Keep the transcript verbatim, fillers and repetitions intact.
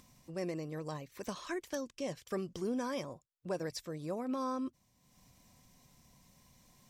women in your life with a heartfelt gift from Blue Nile. Whether it's for your mom